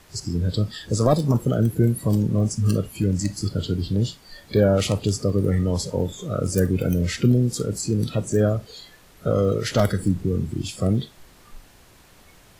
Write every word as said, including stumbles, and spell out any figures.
das gesehen hätte. Das erwartet man von einem Film von neunzehnhundertvierundsiebzig natürlich nicht. Der schafft es darüber hinaus auch äh, sehr gut, eine Stimmung zu erzielen und hat sehr äh, starke Figuren, wie ich fand.